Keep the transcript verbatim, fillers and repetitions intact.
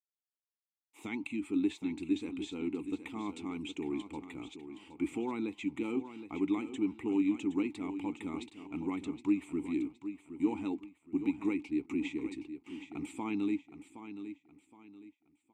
Thank you for listening to this episode of the Car Time Stories podcast. Before I let you go, I would like to implore you to rate our podcast and write a brief review. Your help would be greatly appreciated. And finally, and finally, and finally,